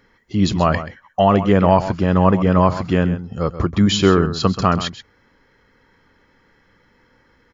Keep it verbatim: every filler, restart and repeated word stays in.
He's my on again, off again, on again, off again uh, producer, and sometimes